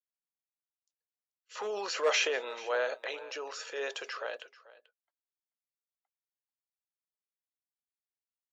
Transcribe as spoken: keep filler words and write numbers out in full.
Fools rush in where angels fear to tread.